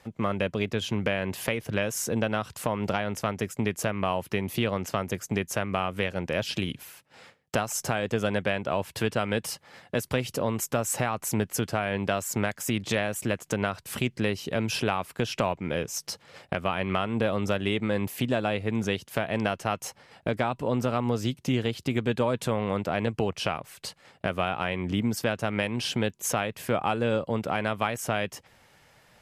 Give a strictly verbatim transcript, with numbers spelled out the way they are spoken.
Frontmann der britischen Band Faithless in der Nacht vom dreiundzwanzigsten Dezember auf den vierundzwanzigsten Dezember, während er schlief. Das teilte seine Band auf Twitter mit. Es bricht uns das Herz mitzuteilen, dass Maxi Jazz letzte Nacht friedlich im Schlaf gestorben ist. Er war ein Mann, der unser Leben in vielerlei Hinsicht verändert hat. Er gab unserer Musik die richtige Bedeutung und eine Botschaft. Er war ein liebenswerter Mensch mit Zeit für alle und einer Weisheit,